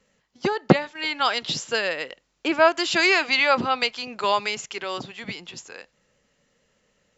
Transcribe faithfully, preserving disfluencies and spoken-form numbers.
You're definitely not interested. If I were to show you a video of her making gourmet Skittles, would you be interested?